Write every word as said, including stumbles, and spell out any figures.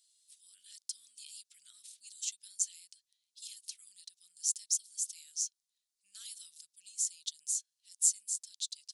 Paul had torn the apron off Widow Chupin's head. He had thrown it upon the steps of the stairs. Neither of the police agents had since touched it.